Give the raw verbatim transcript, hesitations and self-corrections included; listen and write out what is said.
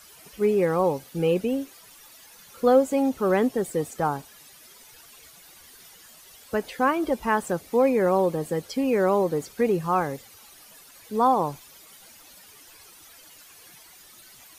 Three-year-old, maybe? Closing parenthesis dot. But trying to pass a four-year-old as a two-year-old is pretty hard. Lol.